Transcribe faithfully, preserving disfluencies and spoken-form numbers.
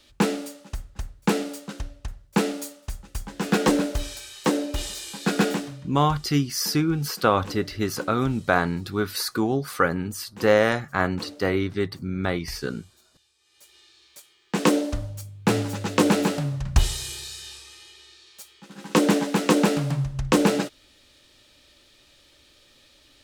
Marty soon started his own band with school friends Dare and David Mason.